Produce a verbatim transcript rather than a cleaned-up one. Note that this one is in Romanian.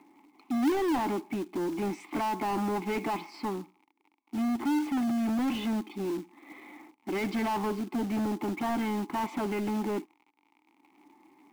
El a răpit-o din strada Mauvais Garçon, din casa lui Morgentin. Regele a văzut-o din întâmplare în casa de lângă